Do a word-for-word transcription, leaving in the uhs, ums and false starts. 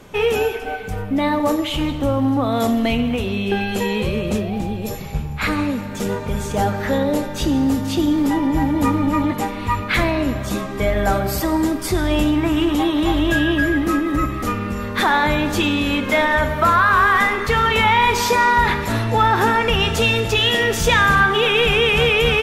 那往事多么美丽，还记得小河清清，还记得老松翠林，还记得泛舟月下，我和你紧紧相依。